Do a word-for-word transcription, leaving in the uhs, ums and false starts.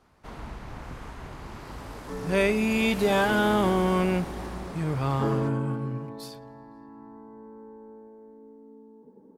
Lay down your arms.